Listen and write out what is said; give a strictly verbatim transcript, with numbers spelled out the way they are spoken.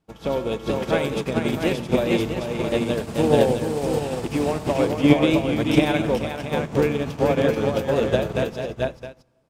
so that the trains can be displayed in their full, if you want to call it beauty, mechanical, brilliance, whatever, that, that, that, that, that's